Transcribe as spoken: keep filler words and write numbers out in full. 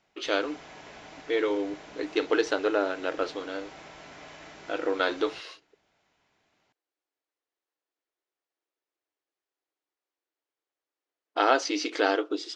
Lucharon, pero el tiempo le está dando la, la razón a, a Ronaldo. Ah, sí, sí, claro, pues